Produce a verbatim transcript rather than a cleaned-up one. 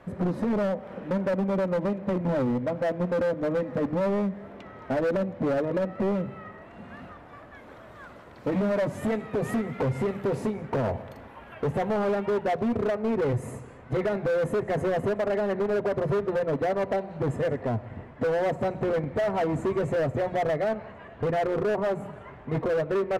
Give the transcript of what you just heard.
Crucero, manga número noventa y nueve, manga número noventa y nueve, adelante, adelante. El número ciento cinco, ciento cinco. Estamos hablando de David Ramírez, llegando de cerca. Sebastián Barragán, el número cuatrocientos, bueno, ya no tan de cerca, tomó bastante ventaja y sigue Sebastián Barragán. Genaro Rojas, Nicolás Andrés Martínez.